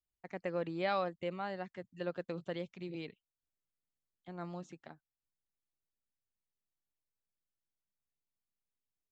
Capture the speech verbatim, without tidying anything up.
la categoría o el tema de, las que, de lo que te gustaría escribir en la música.